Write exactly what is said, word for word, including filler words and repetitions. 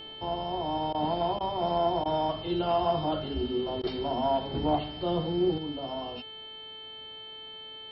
إله إلا الله وحده لا